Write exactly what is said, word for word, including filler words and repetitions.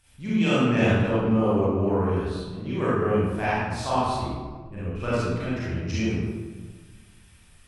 You young men don't know what war is, and you are growing fat and saucy in a pleasant country in June.